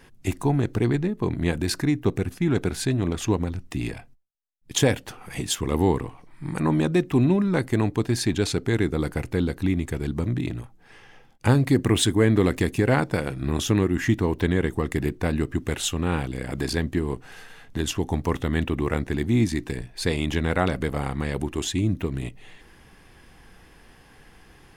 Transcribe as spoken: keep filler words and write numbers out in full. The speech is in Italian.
e, come prevedevo, mi ha descritto per filo e per segno la sua malattia. Certo, è il suo lavoro, ma non mi ha detto nulla che non potessi già sapere dalla cartella clinica del bambino. Anche proseguendo la chiacchierata non sono riuscito a ottenere qualche dettaglio più personale, ad esempio del suo comportamento durante le visite, se in generale aveva mai avuto sintomi.